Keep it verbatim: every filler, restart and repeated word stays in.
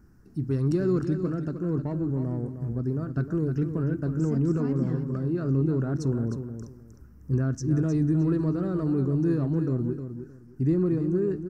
இப்போ எங்கேயாவது ஒரு கிளிக் பண்ணால் டக்குன்னு ஒரு பாப்பப் ஒன்று ஆகும். பார்த்தீங்கன்னா டக்குன்னு கிளிக் பண்ணால் டக்குன்னு ஒரு நியூ டவுன் ஓப்பன் ஆகி அதில் வந்து ஒரு ஆட்ஸ் ஒன்று வரும். இந்த ஆட்ஸ் இதனால் இது மூலயமா தானே நம்மளுக்கு வந்து அமௌண்ட் வருது. இதே மாதிரி வந்து